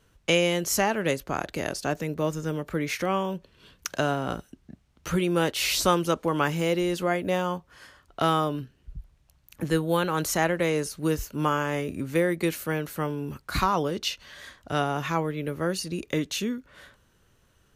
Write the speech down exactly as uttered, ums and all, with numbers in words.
and Saturday's podcast. I think both of them are pretty strong. Uh, pretty much sums up where my head is right now. Um, the one on Saturday is with my very good friend from college, uh, Howard University, H U.